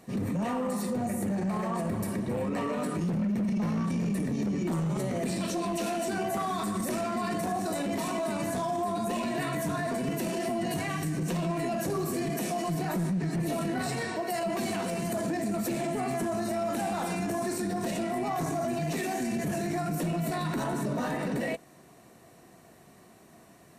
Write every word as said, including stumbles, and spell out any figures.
House was sad, gonna be